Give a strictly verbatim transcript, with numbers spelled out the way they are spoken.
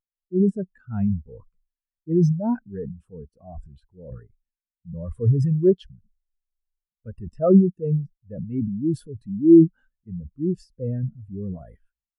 It is a kind book. It is not written for its author's glory, nor for his enrichment, but to tell you things that may be useful to you in the brief span of your life.